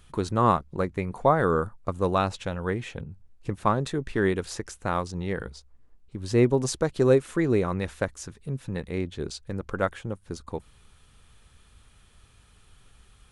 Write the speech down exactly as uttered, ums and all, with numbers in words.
was not, like the Inquirer of the last generation, confined to a period of six thousand years. He was able to speculate freely on the effects of infinite ages in the production of physical